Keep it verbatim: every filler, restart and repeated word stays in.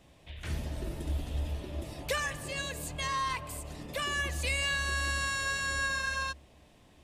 Curse you, snacks! Curse you!